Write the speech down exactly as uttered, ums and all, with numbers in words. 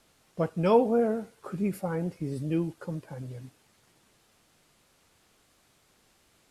But nowhere could he find his new companion.